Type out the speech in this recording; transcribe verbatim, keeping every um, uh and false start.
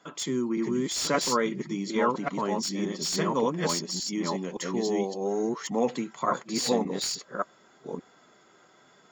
To we, we separate these multi-points into single points using a tool multi-part single.